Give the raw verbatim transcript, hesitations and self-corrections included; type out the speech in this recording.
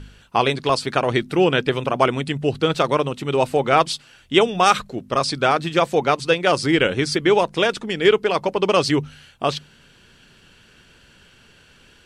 Além de classificar ao Retrô, né, teve um trabalho muito importante agora no time do Afogados e é um marco para a cidade de Afogados da Engazeira. Recebeu o Atlético Mineiro pela Copa do Brasil. Acho